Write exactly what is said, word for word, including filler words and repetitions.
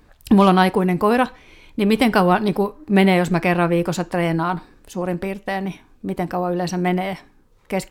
mulla on aikuinen koira, niin miten kauan niin kuin menee, jos mä kerran viikossa treenaan suurin piirtein, niin miten kauan yleensä menee